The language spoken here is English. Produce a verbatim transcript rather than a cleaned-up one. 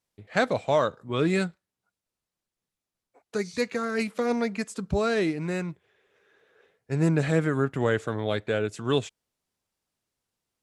have a heart, will you? Like that guy, he finally gets to play, and then, and then to have it ripped away from him like that, it's a real.